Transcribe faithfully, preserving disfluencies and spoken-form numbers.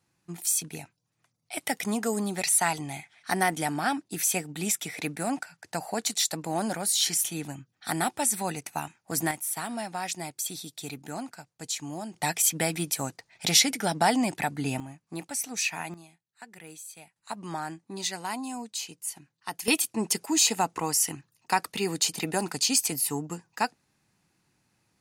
в себе. Эта книга универсальная. Она для мам и всех близких ребенка, кто хочет, чтобы он рос счастливым. Она позволит вам узнать самое важное о психике ребенка, почему он так себя ведет, решить глобальные проблемы, непослушание, агрессия, обман, нежелание учиться, ответить на текущие вопросы, как приучить ребенка чистить зубы, как